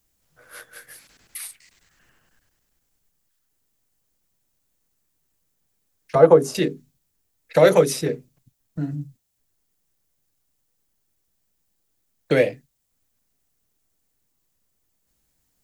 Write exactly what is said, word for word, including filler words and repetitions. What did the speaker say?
少一口气，少一口气。嗯，对。